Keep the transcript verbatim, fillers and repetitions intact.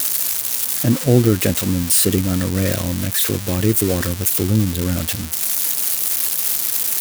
An older gentleman sitting on a rail next to a body of water with balloons around him.